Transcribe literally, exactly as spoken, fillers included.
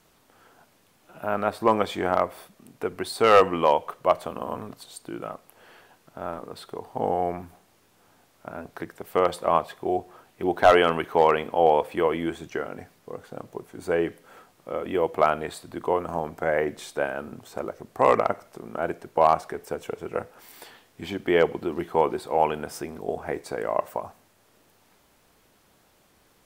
and as long as you have the preserve lock button on, let's just do that. Uh, let's go home and click the first article. It will carry on recording all of your user journey. For example, if you say uh, your plan is to, to go on the home page, then select a product and add it to basket, etc, et cetera, you should be able to record this all in a single H A R file.